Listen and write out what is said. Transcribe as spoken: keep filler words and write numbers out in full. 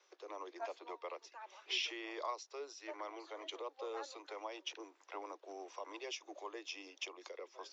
În unitate de operații. Și astăzi, mai mult ca niciodată, suntem aici împreună cu familia și cu colegii celui care a fost